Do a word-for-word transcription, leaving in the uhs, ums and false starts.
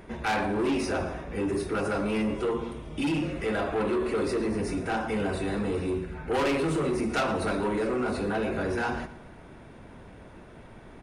agudiza el desplazamiento y el apoyo que hoy se necesita en la ciudad de Medellín. Por eso solicitamos al gobierno nacional en cabeza